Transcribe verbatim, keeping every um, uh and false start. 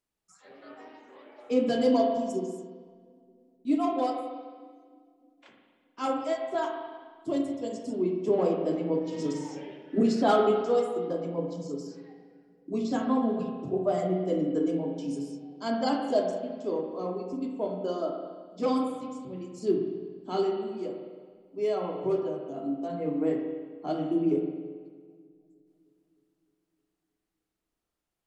In the name of Jesus. You know what? I'll enter twenty twenty-two with joy in the name of Jesus. We shall rejoice in the name of Jesus. We shall not weep over anything in the name of Jesus. And that's uh, the scripture. Uh, we took it from the John six twenty-two. Hallelujah. Where our brother um, Daniel read. Hallelujah.